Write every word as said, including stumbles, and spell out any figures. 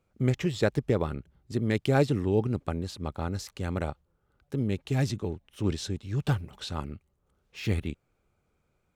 مےٚ چھ زیتہٕ پیوان ز مےٚ کیٛاز لوگ نہٕ پننس مکانس کیمرا تہٕ مےٚ کیٛاز گوٚو ژُورِ سۭتۍ یوٗتاہ نقصان؟ (شہری)